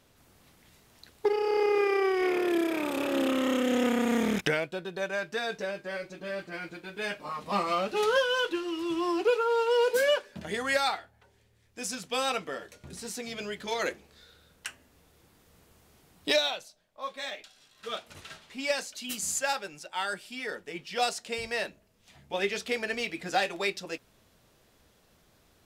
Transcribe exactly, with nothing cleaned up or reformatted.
Here we are. This is Bonenberg. Is this thing even recording? Yes. Okay. Good. P S T sevens are here. They just came in. Well, they just came in to me because I had to wait till they...